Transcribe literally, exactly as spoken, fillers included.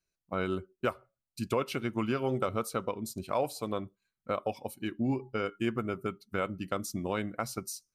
Weil, ja, die deutsche Regulierung, da hört es ja bei uns nicht auf, sondern äh, auch auf E U-Ebene wird, werden die ganzen neuen Assets